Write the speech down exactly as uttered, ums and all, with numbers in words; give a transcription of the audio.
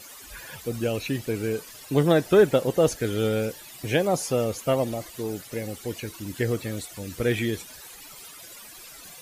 od ďalších, takže možno aj to je tá otázka, že žena sa stáva matkou priamo počatím, tehotenstvom, prežije